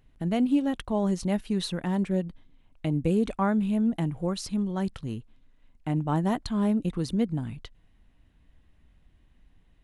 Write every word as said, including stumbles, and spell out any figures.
And then he let call his nephew Sir Andred, and bade arm him and horse him lightly, and by that time it was midnight.